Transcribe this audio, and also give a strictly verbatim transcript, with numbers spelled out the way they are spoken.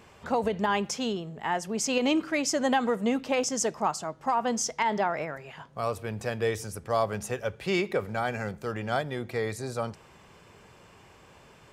COVID nineteen, as we see an increase in the number of new cases across our province and our area. Well, it's been ten days since the province hit a peak of nine hundred thirty-nine new cases on